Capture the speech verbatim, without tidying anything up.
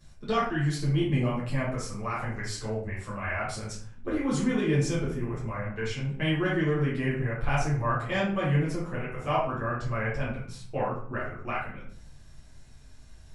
The doctor used to meet me on the campus and laughingly scold me for my absence, but he was really in sympathy with my ambition, and he regularly gave me a passing mark and my units of credit without regard to my attendance, or rather lack of it.